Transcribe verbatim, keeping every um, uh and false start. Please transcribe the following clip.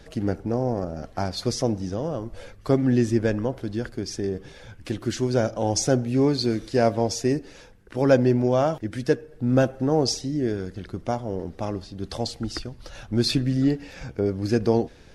qui maintenant a soixante-dix ans. Hein. Comme les événements, on peut dire que c'est quelque chose en symbiose qui a avancé pour la mémoire. Et peut-être maintenant aussi, quelque part, on parle aussi de transmission. Monsieur Billier, vous êtes dans